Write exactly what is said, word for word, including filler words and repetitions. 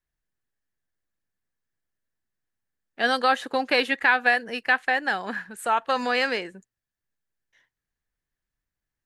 Eu não gosto com queijo e café, e café, não. Só a pamonha mesmo.